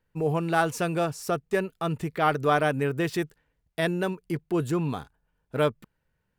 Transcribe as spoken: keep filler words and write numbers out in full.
मोहनलालसँग सत्यन अन्थिकाडद्वारा निर्देशित एन्नम इप्पोजुममा र